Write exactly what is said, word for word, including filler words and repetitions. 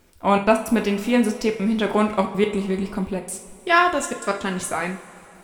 Und das mit den vielen Systemen im Hintergrund auch wirklich, wirklich komplex. Ja, das wird es wahrscheinlich sein.